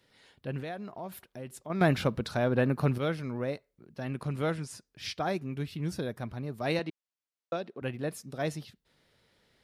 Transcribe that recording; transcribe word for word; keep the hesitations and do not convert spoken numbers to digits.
dann werden oft als Online-Shop-Betreiber deine Conversion Rate, deine Conversions steigen durch die Newsletter-Kampagne, weil ja die oder die letzten dreißig